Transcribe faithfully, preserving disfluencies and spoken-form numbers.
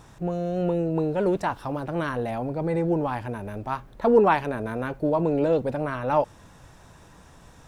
มึงมึงมึงก็รู้จักเขามาตั้งนานแล้วมันก็ไม่ได้วุ่นวายขนาดนั้นปะถ้าวุ่นวายขนาดนั้นนะกูว่ามึงเลิกไปตั้งนานแล้ว